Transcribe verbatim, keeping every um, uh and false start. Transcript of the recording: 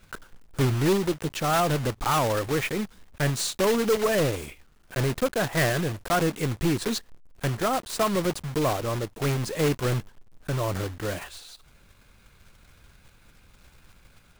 who knew that the child had the power of wishing, and stole it away. And he took a hen and cut it in pieces, and dropped some of its blood on the queen's apron and on her dress.